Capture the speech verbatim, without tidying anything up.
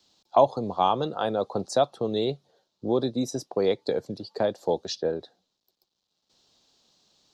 Auch im Rahmen einer Konzerttournee wurde dieses Projekt der Öffentlichkeit vorgestellt.